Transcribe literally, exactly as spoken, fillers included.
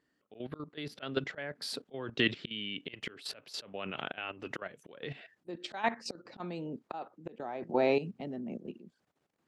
over based on the tracks, or did he intercept someone on the driveway? The tracks are coming up the driveway and then they leave.